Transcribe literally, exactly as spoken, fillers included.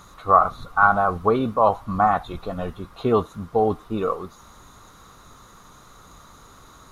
thrust and a wave of magic energy kills both heroes.